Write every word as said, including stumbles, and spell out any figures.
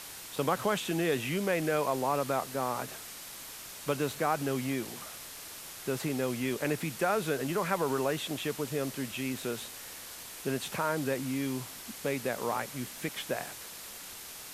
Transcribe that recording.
So my question is, you may know a lot about God, but does God know you? Does he know you? And if he doesn't, and you don't have a relationship with him through Jesus, then it's time that you made that right. You fixed that.